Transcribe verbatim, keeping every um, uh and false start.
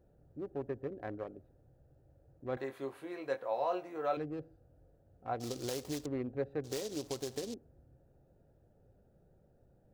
you put it in andrology. But if you feel that all the urologists are likely to be interested there, you put it in